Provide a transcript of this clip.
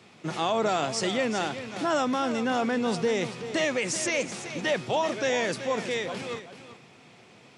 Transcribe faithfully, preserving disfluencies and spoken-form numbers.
Ahora se llena nada más ni nada menos de T V C Deportes, porque...